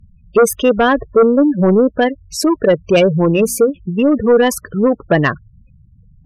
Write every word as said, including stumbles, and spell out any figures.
इसके बाद पुल्लिंग होने पर सुप्रत्यय होने से व्यूढोरस्क रूप बना।